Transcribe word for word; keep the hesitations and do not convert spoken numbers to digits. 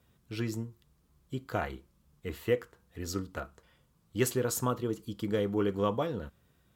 жизнь, икай – эффект, результат. Если рассматривать икигай более глобально,